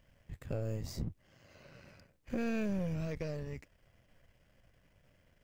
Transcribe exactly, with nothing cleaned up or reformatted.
because uh, I gotta